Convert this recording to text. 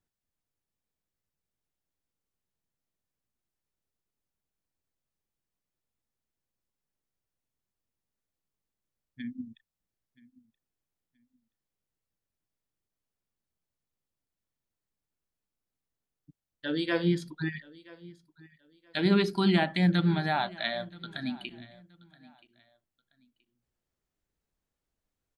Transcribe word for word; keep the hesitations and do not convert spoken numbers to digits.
हम्म, हम्म, हम्म। कभी कभी स्कूल कभी कभी स्कूल कभी कभी स्कूल जाते हैं तब मजा आता है, पता नहीं क्यों।